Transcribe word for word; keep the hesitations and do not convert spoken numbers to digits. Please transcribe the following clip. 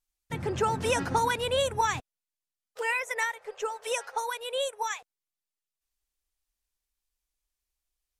Out-of-control vehicle when you need one? Where is an out-of-control vehicle when you need one?